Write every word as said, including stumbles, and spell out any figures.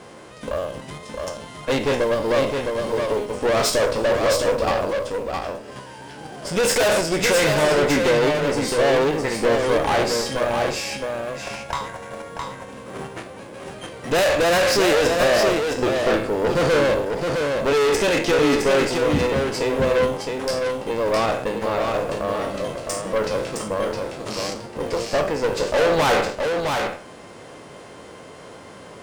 Uh, uh, anything but love, anything but love, before I start to love, I start to love, love to a while. So this guy says we train hard every day, as he says, and he goes for ice smash. That, that actually is, actually is pretty cool. But it's gonna kill these birds, kill these birds, say low, say low. There's a lot, there's a lot of, um, bird types, bird types, what the fuck is that? Oh my, oh my.